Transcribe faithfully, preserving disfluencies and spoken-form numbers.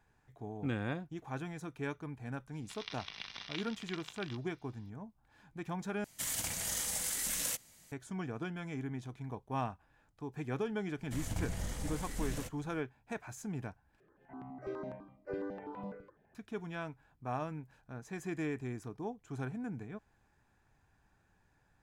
네. 이 과정에서 계약금 대납 등이 있었다. 이런 취지로 수사를 요구했거든요. 근데 경찰은 백이십팔 명의 이름이 적힌 것과 또 백팔 명이 적힌 리스트 이걸 확보해서 조사를 해봤습니다. 특혜 분양 사십삼 세대에 대해서도 조사를 했는데요.